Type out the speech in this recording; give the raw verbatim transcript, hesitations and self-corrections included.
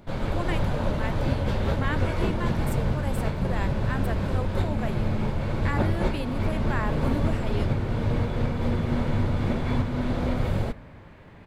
गनायथाव नङा दि माबायदि माखासे फरायसाफोरा आनजादफोराव थगायो आरो बेनिफ्राय बारग'नोबो हायो।